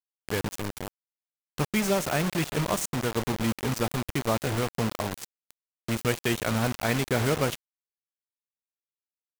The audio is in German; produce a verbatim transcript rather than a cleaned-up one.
werden sollte. Doch wie sah es eigentlich im Osten der Republik in Sachen privater Hörfunk aus? Dies möchte ich anhand einiger Hörer